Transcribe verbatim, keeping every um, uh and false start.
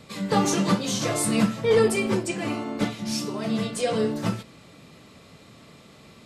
Там живут несчастные люди, дикари. Что они не делают?